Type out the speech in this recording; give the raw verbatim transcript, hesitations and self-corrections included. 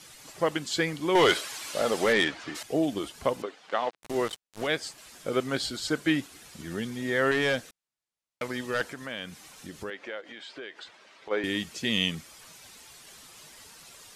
Club in Saint Louis. By the way, it's the oldest public golf course west of the Mississippi. You're in the area, I highly recommend you break out your sticks, play eighteen.